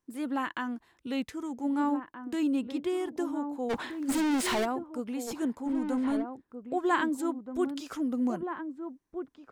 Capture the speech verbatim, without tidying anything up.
जेब्ला आं लैथो रुगुंआव दैनि गिदिर दोहौखौ जोंनि सायाव गोग्लैसिगोनखौ नुदोंमोन, अब्ला आं जोबोद गिख्रंदोंमोन।